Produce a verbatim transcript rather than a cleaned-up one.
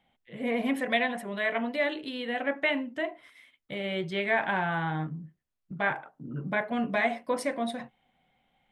Es enfermera en la Segunda Guerra Mundial y de repente eh, llega a... Va, va, con, va a Escocia con su esposa